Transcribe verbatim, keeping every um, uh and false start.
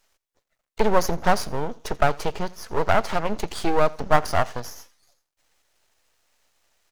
It was impossible to buy tickets without having to queue at the box office.